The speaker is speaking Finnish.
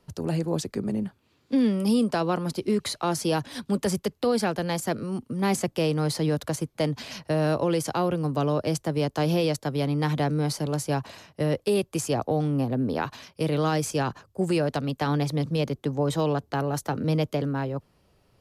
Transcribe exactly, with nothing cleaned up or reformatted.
tapahtuu lähivuosikymmeninä. Mm, hinta on varmasti yksi asia, mutta sitten toisaalta näissä, näissä keinoissa, jotka sitten ö, olisi auringonvaloa estäviä tai heijastavia, niin nähdään myös sellaisia ö, eettisiä ongelmia, erilaisia kuvioita, mitä on esimerkiksi mietitty, voisi olla tällaista menetelmää, joka